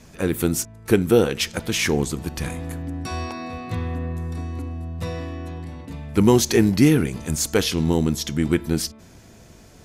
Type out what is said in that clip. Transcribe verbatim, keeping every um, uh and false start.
Elephants converge at the shores of the tank. The most endearing and special moments to be witnessed